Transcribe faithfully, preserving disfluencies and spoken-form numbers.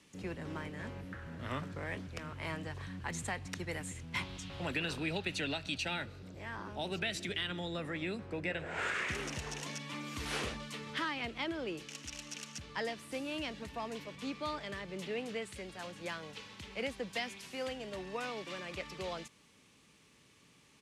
cute and minor uh-huh. bird, you know, and uh, I decided to keep it as a pet. Oh my goodness, we hope it's your lucky charm. Yeah. All the best, you animal lover, you. Go get him. Hi, I'm Emily. I love singing and performing for people, and I've been doing this since I was young. It is the best feeling in the world when I get to go on